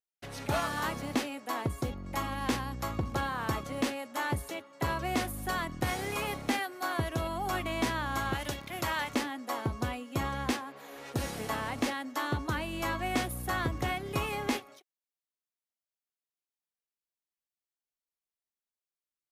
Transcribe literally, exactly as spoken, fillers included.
बाजरे दा सिट्टा बाजरे दा सिट्टा वे असा तली ते मरोड़िया रुठड़ा जांदा माइया रुठड़ा जांदा माइया वे असा गली विच